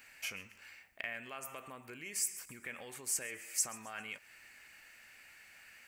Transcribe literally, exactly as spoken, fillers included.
And last but not the least, you can also save some money.